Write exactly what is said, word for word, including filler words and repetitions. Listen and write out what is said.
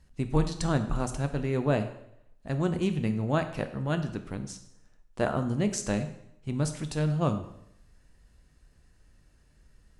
The appointed time passed happily away, and one evening the White Cat reminded the Prince that on the next day he must return home.